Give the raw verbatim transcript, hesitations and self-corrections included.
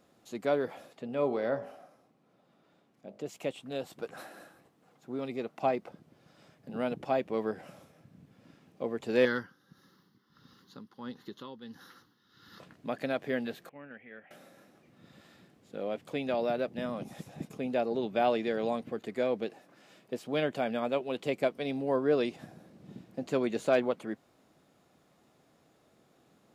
It's a gutter to nowhere. Got this catching this, but so we want to get a pipe and run a pipe over over to there at some point. It's all been mucking up here in this corner here. So I've cleaned all that up now and cleaned out a little valley there along for it to go, but it's winter time now. I don't want to take up any more really until we decide what to replace.